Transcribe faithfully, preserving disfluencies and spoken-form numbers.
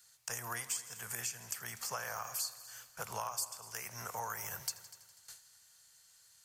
They reached the Division three playoffs, but lost to Leyton Orient.